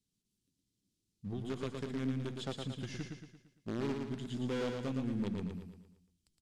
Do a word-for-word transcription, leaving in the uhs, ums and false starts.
Бул жака келгенимде чачым түшүп, ооруп бир жылдай абдан уймодум.